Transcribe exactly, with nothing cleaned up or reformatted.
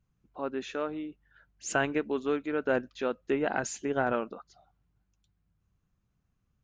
پادشاهی سنگ بزرگی را در جاده اصلی قرار داد.